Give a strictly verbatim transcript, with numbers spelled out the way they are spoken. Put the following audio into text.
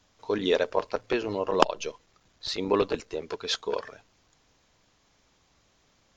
Il colliere porta appeso un orologio, simbolo del tempo che scorre.